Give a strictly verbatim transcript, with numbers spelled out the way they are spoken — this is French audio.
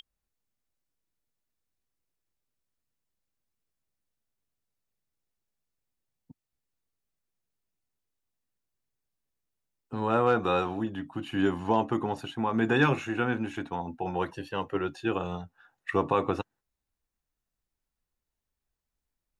Ouais, ouais, bah oui, du coup, tu vois un peu comment c'est chez moi. Mais d'ailleurs, je suis jamais venu chez toi, hein, pour me rectifier un peu le tir. euh, je vois pas à quoi ça.